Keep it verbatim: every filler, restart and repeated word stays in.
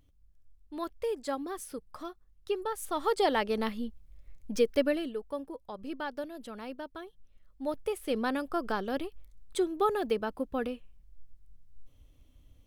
ମୋତେ ଜମା ସୁଖ କିମ୍ବା ସହଜ ଲାଗେ ନାହିଁ, ଯେତେବେଳେ ଲୋକଙ୍କୁ ଅଭିବାଦନ ଜଣାଇବା ପାଇଁ ମୋତେ ସେମାନଙ୍କ ଗାଲରେ ଚୁମ୍ବନ ଦେବାକୁ ପଡ଼େ।